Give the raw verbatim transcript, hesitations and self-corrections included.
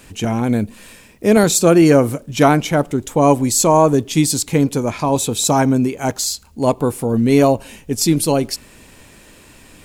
John. And in our study of John chapter twelve, we saw that Jesus came to the house of Simon the ex-leper for a meal. It seems like